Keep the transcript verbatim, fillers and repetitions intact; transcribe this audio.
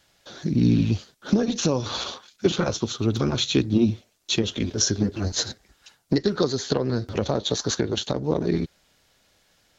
I no i co? Jeszcze raz powtórzę, dwanaście dni ciężkiej, intensywnej pracy. Nie tylko ze strony Rafała Trzaskowskiego sztabu, ale i